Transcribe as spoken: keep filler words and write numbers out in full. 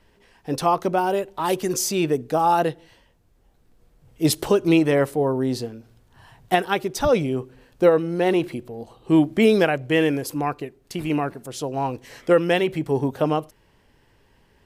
and talk about it, I can see that God has put me there for a reason. And I could tell you, there are many people who, being that I've been in this market, T V market for so long, there are many people who come up